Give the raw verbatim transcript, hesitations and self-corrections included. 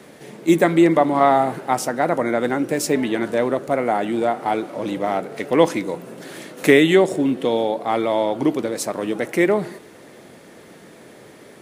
Y también vamos a, a sacar, a poner adelante seis millones de euros para la ayuda al olivar ecológico, que ello, junto a los grupos de desarrollo pesquero,